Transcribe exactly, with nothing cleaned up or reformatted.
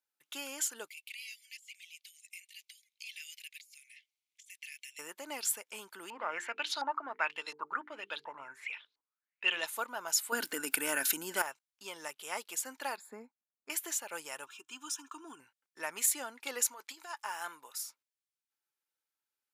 ¿Qué es lo que crea una similitud entre tú y la otra persona? Se trata de detenerse e incluir a esa persona como parte de tu grupo de pertenencia. Pero la forma más fuerte de crear afinidad y en la que hay que centrarse es desarrollar objetivos en común, la misión que les motiva a ambos.